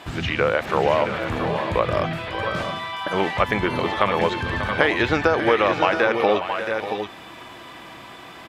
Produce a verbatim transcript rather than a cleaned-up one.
Vegeta after a while. But uh, I think the comment was, hey, isn't that what uh, my dad called? My dad called.